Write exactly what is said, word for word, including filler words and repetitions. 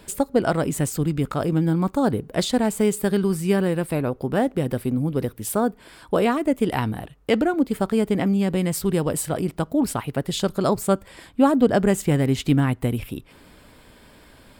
استقبل الرئيس السوري بقائمة من المطالب. الشرع سيستغل الزيارة لرفع العقوبات بهدف النهوض والاقتصاد وإعادة الأعمار. إبرام اتفاقية أمنية بين سوريا وإسرائيل، تقول صحيفة الشرق الأوسط، يعد الأبرز في هذا الاجتماع التاريخي.